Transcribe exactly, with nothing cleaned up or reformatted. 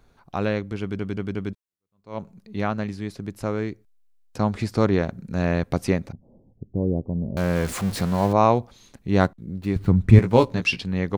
ale jakby żeby, żeby, żeby, żeby to ja analizuję sobie cały, całą historię e, pacjenta. To jak on e, funkcjonował, jak, gdzie są pierwotne przyczyny jego